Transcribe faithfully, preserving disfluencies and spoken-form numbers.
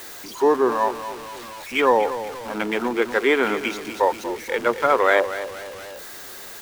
Corrono, io nella mia lunga carriera ne ho visti pochi e Lautaro è